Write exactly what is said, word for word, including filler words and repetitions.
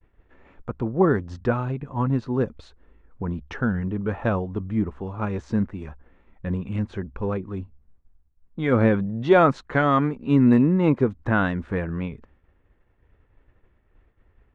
But the words died on his lips when he turned and beheld the beautiful Hyacinthia, and he answered politely, "You have just come in the nick of time, fair maid."